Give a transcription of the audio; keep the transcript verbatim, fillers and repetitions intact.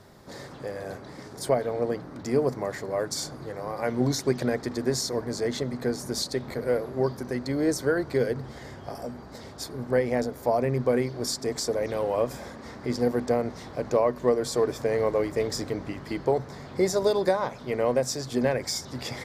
Uh, that's why I don't really deal with martial arts. You know, I'm loosely connected to this organization because the stick uh, work that they do is very good. Uh, so Ray hasn't fought anybody with sticks that I know of. He's never done a dog brother sort of thing, although he thinks he can beat people. He's a little guy, you know, that's his genetics. You can't,